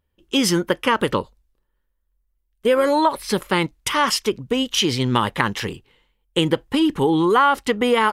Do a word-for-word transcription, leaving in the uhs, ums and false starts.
isn't the capital. There are lots of fantastic beaches in my country, and the people love to be out